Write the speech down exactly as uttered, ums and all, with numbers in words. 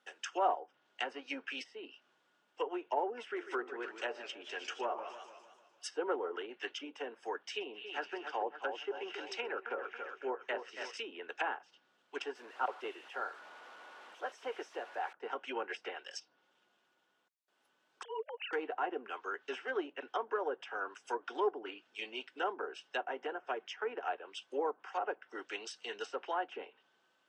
ten twelve as a U P C, but we always refer to it as a G ten twelve. Similarly, the G ten fourteen has been called a Shipping Container Code, or S C C in the past, which is an outdated term. Let's take a step back to help you understand this. Trade item number is really an umbrella term for globally unique numbers that identify trade items or product groupings in the supply chain.